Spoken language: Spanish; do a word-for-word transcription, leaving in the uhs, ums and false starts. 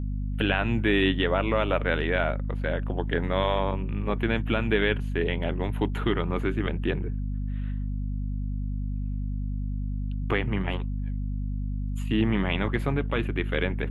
plan de llevarlo a la realidad. O sea, como que no, no tienen plan de verse en algún futuro. No sé si me entiendes. Pues me imagino, sí, me imagino que son de países diferentes.